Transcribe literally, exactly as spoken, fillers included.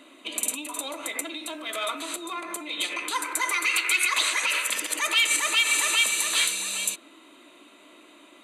Mi Jorge, maldita nueva, anda a jugar con ella.